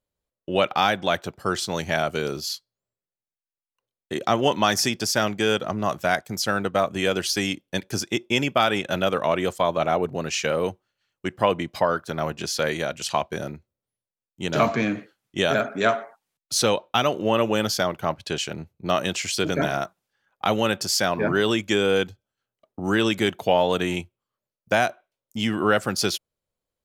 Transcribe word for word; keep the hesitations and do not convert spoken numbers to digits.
what I'd like to personally have is I want my seat to sound good. I'm not that concerned about the other seat. And because anybody, another audiophile that I would want to show, we'd probably be parked and I would just say, yeah, just hop in, you know, jump in. Yeah. Yeah. yeah. So I don't want to win a sound competition. Not interested okay. in that. I want it to sound yeah. really good, really good quality. That you reference this